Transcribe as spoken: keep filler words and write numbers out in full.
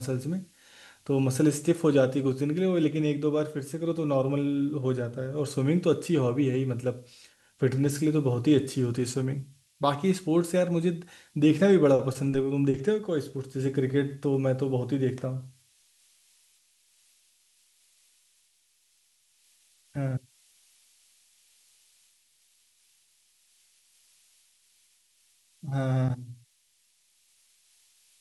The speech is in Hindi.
मसल्स में, तो मसल स्टिफ हो जाती है कुछ दिन के लिए वो, लेकिन एक दो बार फिर से करो तो नॉर्मल हो जाता है। और स्विमिंग तो अच्छी हॉबी है ही, मतलब फिटनेस के लिए तो बहुत ही अच्छी होती है स्विमिंग। बाकी स्पोर्ट्स यार मुझे देखना भी बड़ा पसंद है। तुम देखते हो कोई स्पोर्ट्स? जैसे क्रिकेट तो मैं तो बहुत ही देखता हूँ। हाँ हाँ हाँ।